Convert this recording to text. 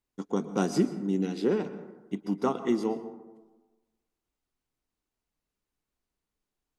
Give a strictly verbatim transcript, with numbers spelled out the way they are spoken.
de quoi basique, ménagère, et pourtant, ils ont